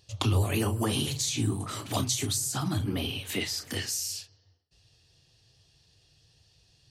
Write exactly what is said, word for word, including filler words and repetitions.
Glory awaits you once you summon me, Viscus.